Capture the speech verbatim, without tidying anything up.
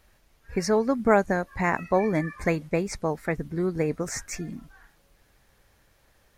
His older brother Pat Bowlen played baseball for the Blue Labels team.